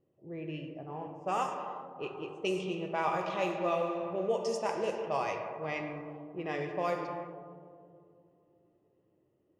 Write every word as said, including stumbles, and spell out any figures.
really an answer. It, it's thinking about, okay, well, well, what does that look like when, you know, if I was